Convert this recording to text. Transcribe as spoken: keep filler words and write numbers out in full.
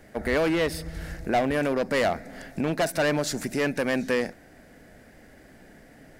Lo que hoy es la Unión Europea, nunca estaremos suficientemente